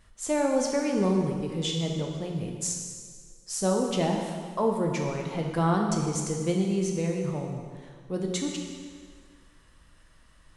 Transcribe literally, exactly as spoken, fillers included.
Sarah was very lonely because she had no playmates. So Jeff, overjoyed, had gone to his divinity's very home, where the two